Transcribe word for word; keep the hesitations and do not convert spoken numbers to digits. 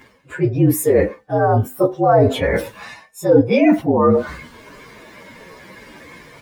producer um, supply chain. So therefore,